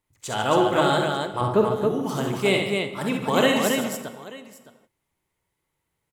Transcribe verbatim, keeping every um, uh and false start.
चारा उपरांत म्हाका खूब हलकें आनी बरें दिसता.